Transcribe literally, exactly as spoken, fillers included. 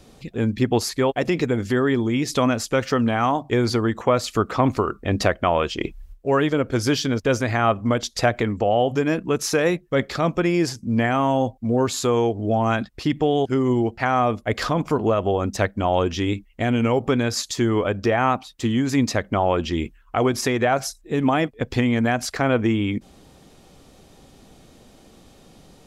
and people's skill. I think at the very least on that spectrum now is a request for comfort in technology, or even a position that doesn't have much tech involved in it, let's say. But companies now more so want people who have a comfort level in technology and an openness to adapt to using technology. I would say that's, in my opinion, that's kind of the